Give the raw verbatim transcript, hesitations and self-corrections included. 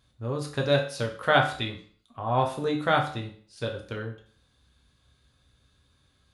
Those cadets are crafty, awfully crafty, said a third.